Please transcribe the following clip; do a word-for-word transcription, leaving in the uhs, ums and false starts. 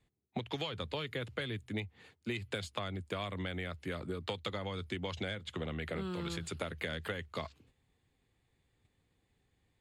Mutta kun voitat oikeat pelit, niin Liechtensteinit ja Armeniat ja, ja totta kai voitettiin Bosnia-Herzegovina, mikä mm. nyt oli sitten se tärkeä, ja Kreikka